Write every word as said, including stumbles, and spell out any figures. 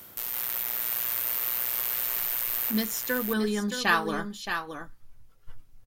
Mister William Shaler.